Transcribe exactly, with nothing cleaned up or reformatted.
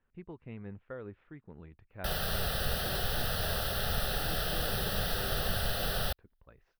People came in fairly frequently to catch took place.